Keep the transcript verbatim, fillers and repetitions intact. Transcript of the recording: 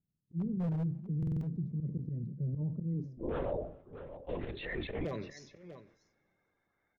You will be to represent the Welcoming School of the Church of Monks.